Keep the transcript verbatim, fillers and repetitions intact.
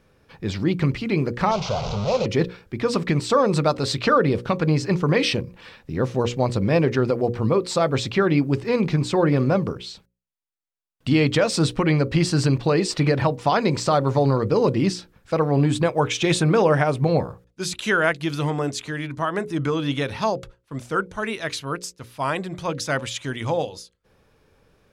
is recompeting the contract to manage it because of concerns about the security of companies' information. The Air Force wants a manager that will promote cybersecurity within consortium members. D H S is putting the pieces in place to get help finding cyber vulnerabilities. Federal News Network's Jason Miller has more. The Secure Act gives the Homeland Security Department the ability to get help from third-party experts to find and plug cybersecurity holes.